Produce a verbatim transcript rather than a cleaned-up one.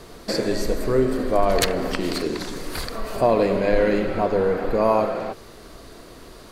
Blessed is the fruit of thy womb, Jesus. Holy Mary, Mother of God,